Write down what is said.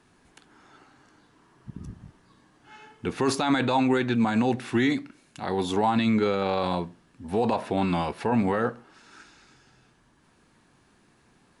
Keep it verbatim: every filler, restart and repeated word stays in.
The first time I downgraded my Note three, I was running uh, Vodafone uh, firmware.